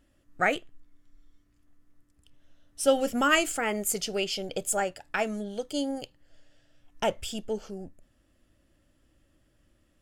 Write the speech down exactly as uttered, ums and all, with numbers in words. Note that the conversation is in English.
right? So with my friend situation, it's like I'm looking at people who